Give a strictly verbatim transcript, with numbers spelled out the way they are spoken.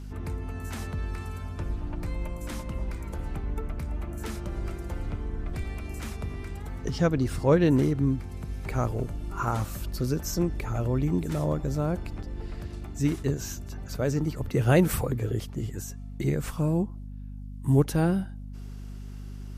Ich habe die Freude, neben Caro Haaf zu sitzen, Caroline genauer gesagt. Sie ist, das weiß ich nicht, ob die Reihenfolge richtig ist, Ehefrau, Mutter,